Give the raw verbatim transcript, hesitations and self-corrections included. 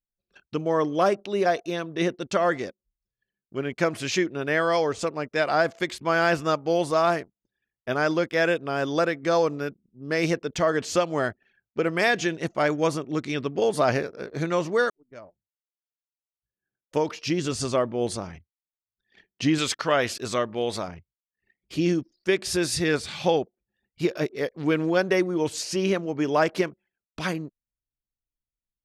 the more likely I am to hit the target. When it comes to shooting an arrow or something like that, I fixed my eyes on that bullseye, and I look at it, and I let it go, and it may hit the target somewhere. But imagine if I wasn't looking at the bullseye, who knows where it would go? Folks, Jesus is our bullseye. Jesus Christ is our bullseye. He who fixes his hope. He, when one day we will see him, we'll be like him. By